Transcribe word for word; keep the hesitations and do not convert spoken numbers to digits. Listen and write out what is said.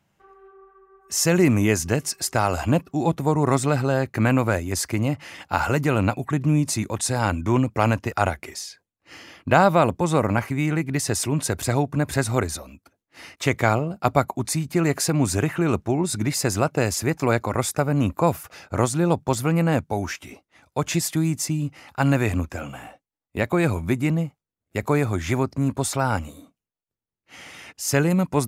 Selim jezdec stál hned u otvoru rozlehlé kmenové jeskyně a hleděl na uklidňující oceán dun planety Arrakis. Dával pozor na chvíli, kdy se slunce přehoupne přes horizont. Čekal a pak ucítil, jak se mu zrychlil puls, když se zlaté světlo jako roztavený kov rozlilo po zvlněné poušti, očišťující a nevyhnutelné. Jako jeho vidiny, jako jeho životní poslání. Selim pozdravil